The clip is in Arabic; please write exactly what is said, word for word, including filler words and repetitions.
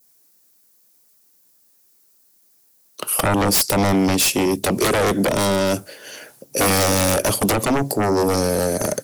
خلاص تمام ماشي. طب ايه رأيك بقى، آه، اخد رقمك و